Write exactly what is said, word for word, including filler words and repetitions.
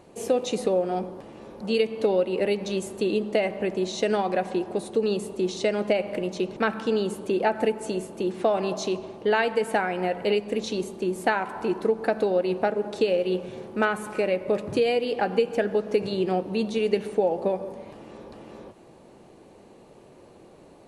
Ci sono direttori, registi, interpreti, scenografi, costumisti, scenotecnici, macchinisti, attrezzisti, fonici, light designer, elettricisti, sarti, truccatori, parrucchieri, maschere, portieri, addetti al botteghino, vigili del fuoco.